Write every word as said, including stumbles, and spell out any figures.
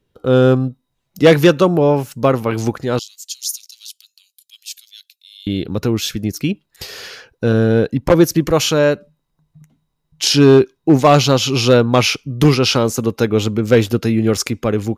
Jak wiadomo, w barwach włókniarza wciąż startować będą Kuba Miśkowiak i Mateusz Świdnicki. I powiedz mi proszę, czy uważasz, że masz duże szanse do tego, żeby wejść do tej juniorskiej pary